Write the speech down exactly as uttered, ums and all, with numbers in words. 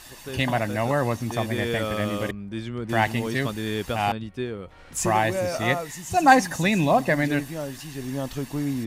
came out of nowhere. It wasn't something des, I think that anybody des humo, des tracking to. Enfin, des personnalités, uh, surprised to see it. It's a nice clean look. I mean, there's